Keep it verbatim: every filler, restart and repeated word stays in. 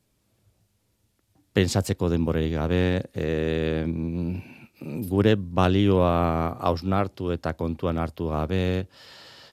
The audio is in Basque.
Pentsatzeko denborarik gabe, e, gure balioa hausnartu eta kontuan hartu gabe,